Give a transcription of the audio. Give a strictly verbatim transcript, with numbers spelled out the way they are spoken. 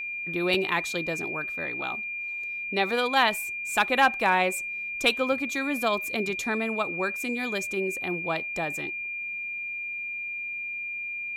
doing actually doesn't work very well. Nevertheless, suck it up, guys. Take a look at your results and determine what works in your listings and what doesn't.